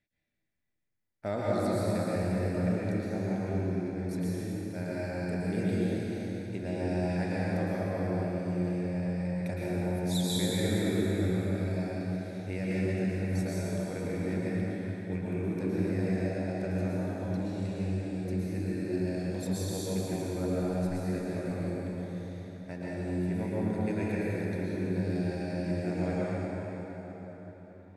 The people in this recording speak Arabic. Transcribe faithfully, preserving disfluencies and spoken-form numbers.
اه بالظبط كده، المدرب بيدخل معاهم سلسلة آه، تدمير إلى حاجة تعتبر يعني آه، كان في السوفيت يونيون. آه، هي بانت نفسها تعتبر اليابان والجنود اللي هي داخلة مع بعض دي آه، نتيجة القصص الصادمة اللي جواها سيدنا إبراهيم. يعني في مقولة كده كانت بتقول آه، إن الرجل